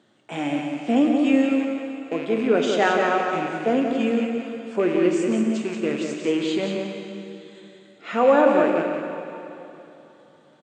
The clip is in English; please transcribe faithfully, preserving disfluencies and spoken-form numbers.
and thank you, or give you a shout out and thank you for listening to their station. However,